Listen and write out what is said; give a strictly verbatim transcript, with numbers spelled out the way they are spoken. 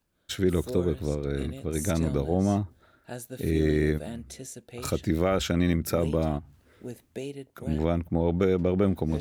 שביעי לאוקטובר כבר, כבר הגענו דרומה. החטיבה שאני נמצא בה, כמובן, כמו הרבה, בהרבה מקומות